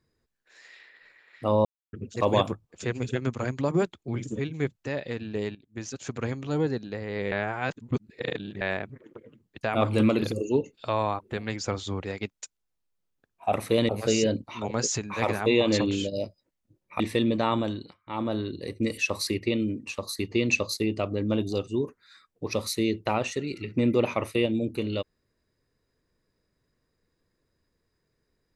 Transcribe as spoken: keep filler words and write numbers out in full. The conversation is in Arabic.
اه فيلم طبعا. إبر- فيلم فيلم ابراهيم الابيض، والفيلم بتاع ال... ال- بالذات في ابراهيم الابيض اللي عاد- ال- بتاع عبد محمود. الملك زرزور. اه عبد الملك زرزور يا جد. حرفيا ممثل حرفيا ممثل ده يا جدعان ما حرفيا حصلش. ال- الفيلم ده عمل عمل اتنين شخصيتين شخصيتين شخصية عبد الملك زرزور وشخصية تعشري. الاتنين دول حرفيا ممكن